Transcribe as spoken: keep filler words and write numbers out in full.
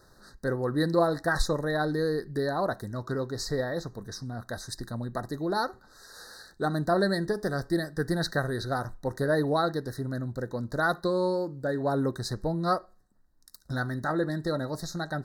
Pero volviendo al caso real de, de ahora, que no creo que sea eso, porque es una casuística muy particular, lamentablemente te, la tiene, te tienes que arriesgar, porque da igual que te firmen un precontrato, da igual lo que se ponga. Lamentablemente o negocias una cantidad